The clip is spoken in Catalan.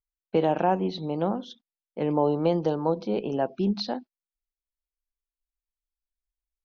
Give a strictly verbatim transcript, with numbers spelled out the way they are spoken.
Per a radis menors, el moviment del motlle i la pinça.